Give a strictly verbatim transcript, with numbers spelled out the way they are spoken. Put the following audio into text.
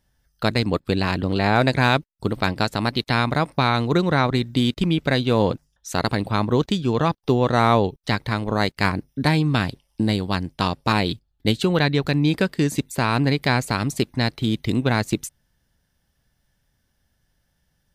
ก็ได้หมดเวลาลงแล้วนะครับคุณผู้ฟังก็สามารถติดตามรับฟังเรื่องราวดีๆที่มีประโยชน์สารพันความรู้ที่อยู่รอบตัวเราจากทางรายการได้ใหม่ในวันต่อไปในช่วงเวลาเดียวกันนี้ก็คือ สิบสามนาฬิกาสามสิบนาที ถึงเวลาสิบ